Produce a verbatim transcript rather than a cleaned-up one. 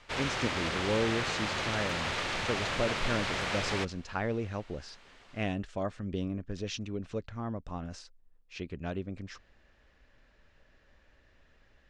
Instantly, the warrior ceased firing, for it was quite apparent that the vessel was entirely helpless, and, far from being in a position to inflict harm upon us, she could not even control